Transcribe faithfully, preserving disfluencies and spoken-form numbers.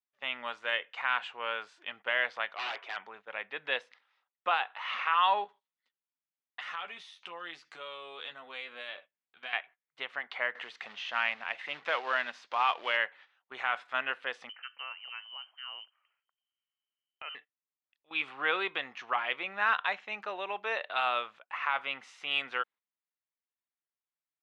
thing was that Cash was embarrassed, like, oh, I can't believe that I did this. But how how do stories go in a way that that different characters can shine? I think that we're in a spot where we have Thunderfist and we've really been driving that, I think, a little bit, of having scenes or